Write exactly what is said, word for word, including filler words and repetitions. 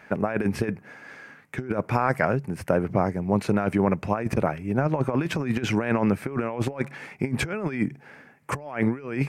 later and said, Kuda Parker, it's David Parker, wants to know if you want to play today. You know, like I literally just ran on the field and I was like internally crying really